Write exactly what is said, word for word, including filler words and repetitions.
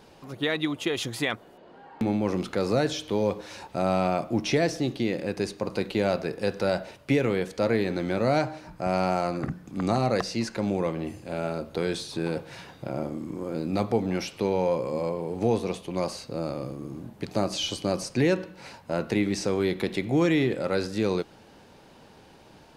Спартакиаде учащихся. Мы можем сказать, что э, участники этой спартакиады – это первые, вторые номера э, на российском уровне. Э, то есть, э, напомню, что возраст у нас э, пятнадцать-шестнадцать лет, э, три весовые категории, разделы.